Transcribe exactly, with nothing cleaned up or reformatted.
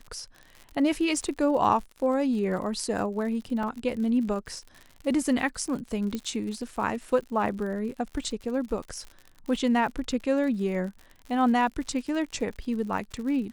books, and if he is to go off for a year or so where he cannot get many books, it is an excellent thing to choose a five-foot library of particular books, which in that particular year and on that particular trip he would like to read.